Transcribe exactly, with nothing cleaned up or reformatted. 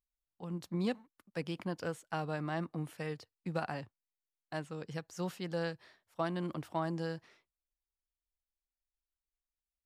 Und mir begegnet es aber in meinem Umfeld überall. Also ich habe so viele Freundinnen und Freunde,